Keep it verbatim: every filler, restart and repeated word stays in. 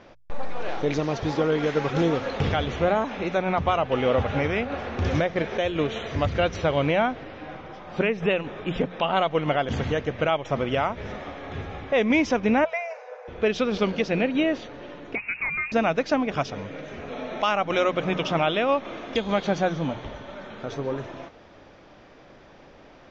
Θέλεις να μας πεις δύο λόγια για το παιχνίδι? Καλησπέρα, ήταν ένα πάρα πολύ ωραίο παιχνίδι. Μέχρι τέλους μας κράτησε αγωνία. Φρέσντερ είχε πάρα πολύ μεγάλη ευστοχία και μπράβο στα παιδιά. Εμείς απ' την άλλη, περισσότερες ατομικές ενέργειες και δεν αντέξαμε και χάσαμε. Πάρα πολύ ωραίο παιχνίδι, το ξαναλέω, και έχουμε να ξανασυναντηθούμε. Ευχαριστώ πολύ.